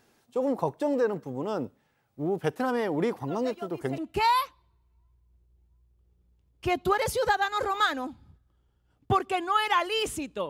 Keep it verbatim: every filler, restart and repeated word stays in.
조금 걱정되는 부분은 베트남의 우리 관광객들도 굉장히 que tú eres ciudadano romano porque no era lícito